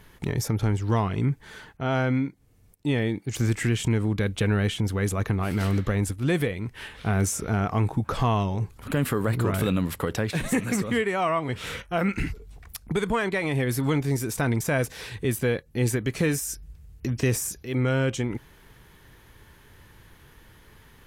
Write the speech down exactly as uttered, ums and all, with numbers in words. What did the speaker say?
you know, sometimes rhyme. Um, you know, there's a tradition of all dead generations weighs like a nightmare on the brains of the living, as uh, Uncle Carl. We're going for a record right. for the number of quotations in this one. We really are, aren't we? Um, but the point I'm getting at here is that one of the things that Standing says is that is that because this emergent